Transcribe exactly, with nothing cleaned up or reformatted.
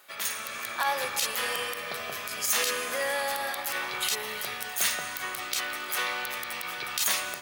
I look to you to see the truth.